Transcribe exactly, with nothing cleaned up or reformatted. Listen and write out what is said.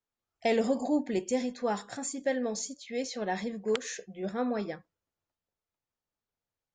Elle regroupe les territoires principalement situés sur la rive gauche du Rhin moyen.